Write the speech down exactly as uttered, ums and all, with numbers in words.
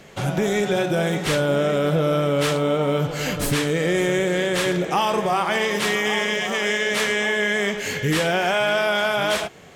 مهدي لديك في الأربعين يا